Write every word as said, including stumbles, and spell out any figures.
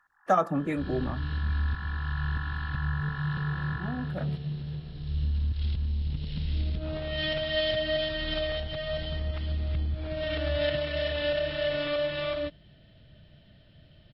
大同电锅吗 ？OK。